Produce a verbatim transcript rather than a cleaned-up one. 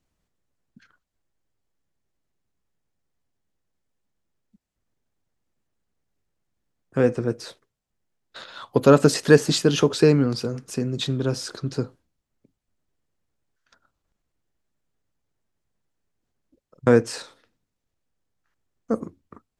Evet, evet. O tarafta stresli işleri çok sevmiyorsun sen. Senin için biraz sıkıntı. Evet.